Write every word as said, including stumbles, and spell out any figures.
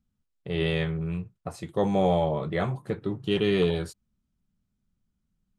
Em, así como, digamos que tú quieres